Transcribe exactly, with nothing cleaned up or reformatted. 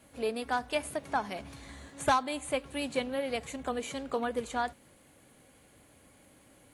लेने का कह सकता है। साबिक secretary general election commission Kumar Dilshad